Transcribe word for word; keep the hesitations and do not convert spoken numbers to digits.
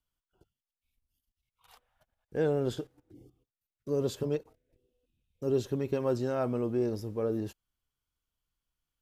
Io non riesco, non riesco mi- non riesco mica a immaginarmelo bene questo paradiso.